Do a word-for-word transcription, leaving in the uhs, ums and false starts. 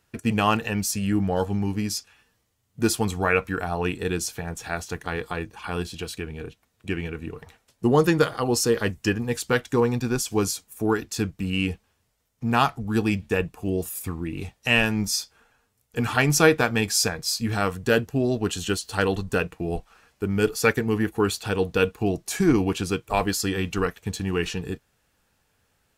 like the non-M C U Marvel movies, this one's right up your alley. It is fantastic. I, I highly suggest giving it a, giving it a viewing. The one thing that I will say I didn't expect going into this was for it to be not really Deadpool three. And in hindsight, that makes sense. You have Deadpool, which is just titled Deadpool. The mid second movie, of course, titled Deadpool two, which is a, obviously a direct continuation. It